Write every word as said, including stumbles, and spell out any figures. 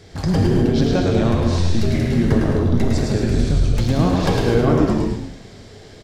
J'espère bien et que voilà, ça va faire du bien. Euh, un des